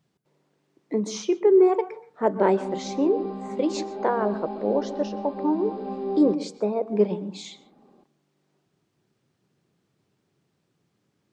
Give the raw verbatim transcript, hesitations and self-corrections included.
In supermerk hat by fersin Frysktalige poasters ophangen yn de stêd Grins.